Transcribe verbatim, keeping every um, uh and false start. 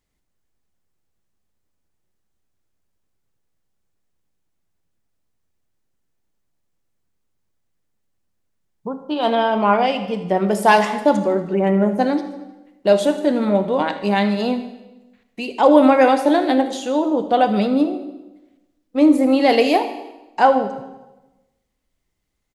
بُصّي، أنا مع رأيِك جدًا، بس على حسب برضه، يعني مثلًا لو شُفت إن الموضوع يعني إيه، في أول مرّة مثلًا أنا في الشغل واتطلب منّي من زميلة ليّا أو